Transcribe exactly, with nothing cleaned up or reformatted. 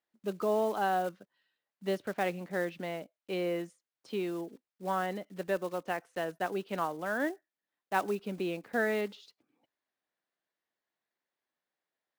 the goal of this prophetic encouragement is to, one, the biblical text says that we can all learn, that we can be encouraged,